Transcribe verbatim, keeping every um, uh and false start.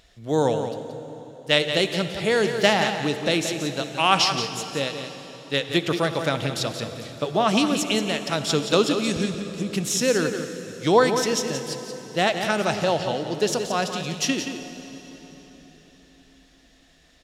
world. They, they compare that with basically the Auschwitz that, that Viktor Frankl found himself in. But while he was in that time, so those of you who, who consider your existence that kind of a hellhole, well, this applies to you too.